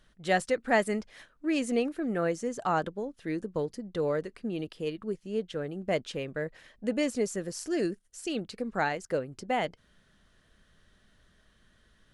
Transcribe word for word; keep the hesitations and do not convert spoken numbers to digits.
Just at present, reasoning from noises audible through the bolted door that communicated with the adjoining bedchamber, the business of a sleuth seemed to comprise going to bed.